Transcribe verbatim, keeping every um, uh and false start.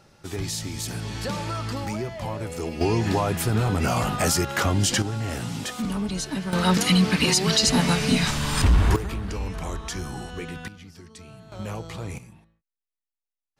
Holiday season. Be a part of the worldwide phenomenon as it comes to an end. Nobody's ever loved anybody as much as I love you. Breaking Dawn Part two, rated P G thirteen. Now playing.